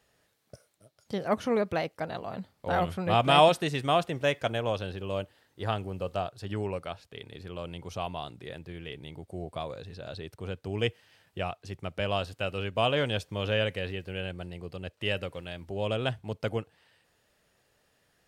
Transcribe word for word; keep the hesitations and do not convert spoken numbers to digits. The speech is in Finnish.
Siis onko sulla jo Pleikka nelonen? On. Tai onko mä, mä, ostin, siis mä ostin Pleikka nelosen silloin ihan kun tota, se julkaistiin, niin silloin niin kuin saman tien tyyliin niin kuin kuukauden sisään siitä, kun se tuli. Ja sit mä pelasin sitä tosi paljon ja sit mä oon sen jälkeen siirtynyt enemmän niin kuin tonne tietokoneen puolelle. Mutta kun